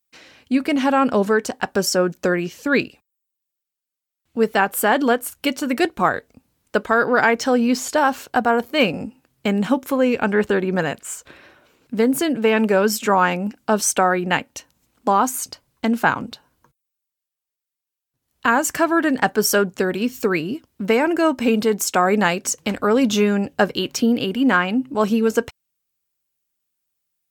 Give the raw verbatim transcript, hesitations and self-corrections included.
you can head on over to episode thirty-three. With that said, let's get to the good part. The part where I tell you stuff about a thing, in hopefully under thirty minutes. Vincent van Gogh's drawing of Starry Night, Lost and Found. As covered in episode thirty-three, Van Gogh painted Starry Night in early June of eighteen eighty-nine while he was a